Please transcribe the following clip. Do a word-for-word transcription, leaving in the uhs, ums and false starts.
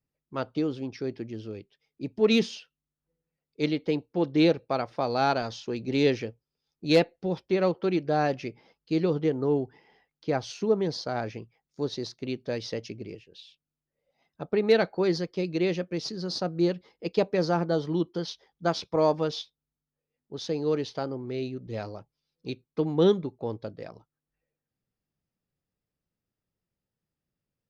Mateus vinte e oito, dezoito. E por isso, ele tem poder para falar à sua igreja, e é por ter autoridade que ele ordenou que a sua mensagem fosse escrita às sete igrejas. A primeira coisa que a igreja precisa saber é que, apesar das lutas, das provas, o Senhor está no meio dela e tomando conta dela.